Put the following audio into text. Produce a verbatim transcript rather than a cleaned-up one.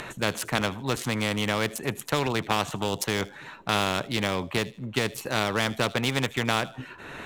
that's kind of listening in, you know, it's it's totally possible to, uh, you know, get get uh, ramped up, and even if you're not